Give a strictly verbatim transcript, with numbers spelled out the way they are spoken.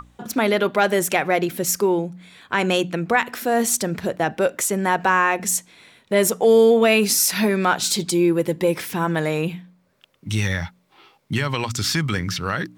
helped my little brothers get ready for school. I made them breakfast and put their books in their bags. There's always so much to do with a big family. Yeah. You have a lot of siblings, right?